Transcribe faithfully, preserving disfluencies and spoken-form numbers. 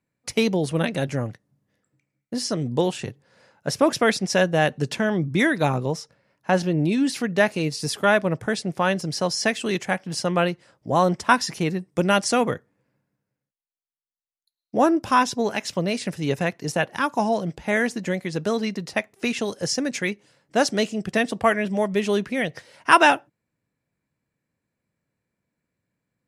tables when I got drunk. This is some bullshit. A spokesperson said that the term beer goggles has been used for decades to describe when a person finds themselves sexually attracted to somebody while intoxicated but not sober. One possible explanation for the effect is that alcohol impairs the drinker's ability to detect facial asymmetry, thus making potential partners more visually appealing. How about